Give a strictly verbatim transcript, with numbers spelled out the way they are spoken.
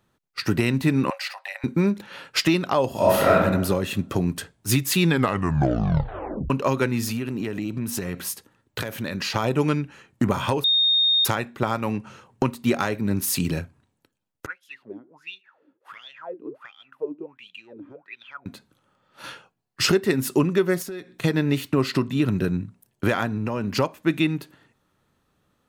Studentinnen und Studenten stehen auch oft an einem solchen Punkt. Sie ziehen in eine neue und organisieren ihr Leben selbst, treffen Entscheidungen über Haus, Zeitplanung und die eigenen Ziele. Plötzlich merken sie, Freiheit und Verantwortung, die gehen Hand in Hand. Schritte ins Ungewisse kennen nicht nur Studierenden. Wer einen neuen Job beginnt,